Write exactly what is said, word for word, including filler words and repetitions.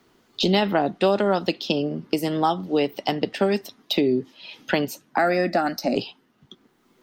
Ginevra, daughter of the king, is in love with and betrothed to Prince Ariodante.